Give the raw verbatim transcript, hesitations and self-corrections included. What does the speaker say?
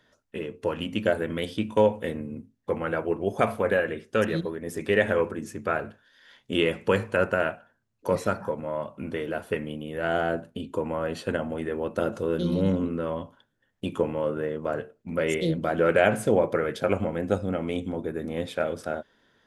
eh, políticas de México en, como la burbuja fuera de la historia, Sí, porque ni siquiera es algo principal. Y después trata cosas exacto. como de la feminidad y como ella era muy devota a todo el Sí, mundo y como de val- de sí, valorarse o aprovechar los momentos de uno mismo que tenía ella. O sea,